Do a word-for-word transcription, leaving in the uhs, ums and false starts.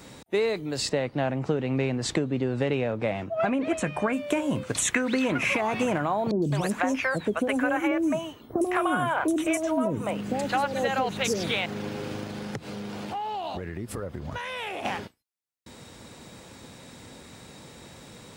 Big mistake not including me in the Scooby-Doo video game. I mean, it's a great game with Scooby and Shaggy and an all-new adventure, but they could have had me. Come on, kids love me. Toss me that old pigskin. Oh, rated E for everyone. Man!